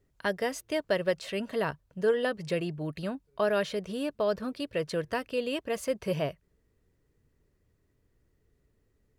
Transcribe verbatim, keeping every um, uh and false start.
अगस्त्य पर्वत श्रृंखला दुर्लभ जड़ी बूटियों और औषधीय पौधों की प्रचुरता के लिए प्रसिद्ध है।